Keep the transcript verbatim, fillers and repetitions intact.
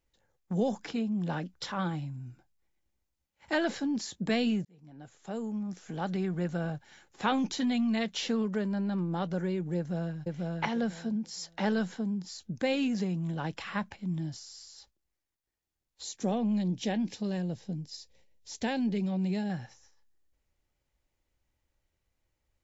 walking like time. Elephants bathing in the foam-floody river, fountaining their children in the mothery river. river elephants, elephants, bathing like happiness. Strong and gentle elephants, standing on the earth.